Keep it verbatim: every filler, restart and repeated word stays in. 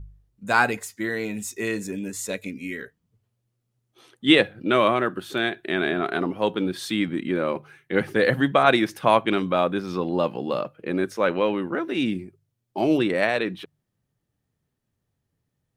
that experience is in the second year. Yeah, no, one hundred percent. And, and and I'm hoping to see that, you know, if everybody is talking about this is a level up. And it's like, well, we really only added